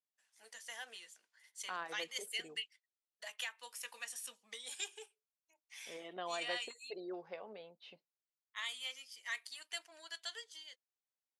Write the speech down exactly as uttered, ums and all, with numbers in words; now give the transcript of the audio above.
Muita serra mesmo. Você Ai, vai deve ser descendo, frio. daqui a pouco você começa a subir. É, não, E aí vai ser aí frio, realmente. aí a gente aqui o tempo muda todo dia.